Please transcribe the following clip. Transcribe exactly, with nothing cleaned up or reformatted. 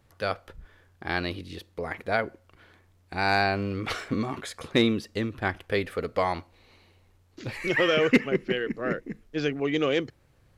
up, and he just blacked out. And Mox claims Impact paid for the bomb. No, that was my favorite part. He's like, well, you know, Impact